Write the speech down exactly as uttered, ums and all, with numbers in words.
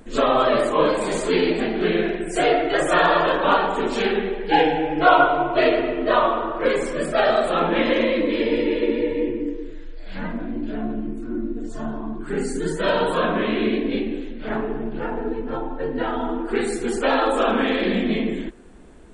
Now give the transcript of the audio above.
Joyous voices sweet and clear, sing the sound of one to cheer. Ding dong, ding dong, Christmas bells are ringing. Caroling, caroling through the town, Christmas bells are ringing. Caroling, caroling up and down, Christmas bells are ringing.